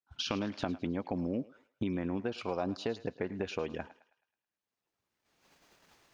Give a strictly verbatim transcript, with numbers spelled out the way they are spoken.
Són el xampinyó comú i menudes rodanxes de pell de soia.